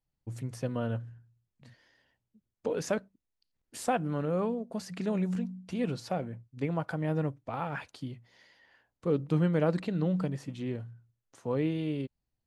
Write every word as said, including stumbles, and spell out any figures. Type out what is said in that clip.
o fim de semana. Pô, sabe, sabe, mano, eu consegui ler um livro inteiro, sabe? Dei uma caminhada no parque. Pô, eu dormi melhor do que nunca nesse dia. Foi.